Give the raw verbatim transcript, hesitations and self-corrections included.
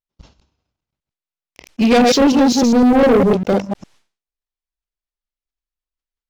Я создал своего робота.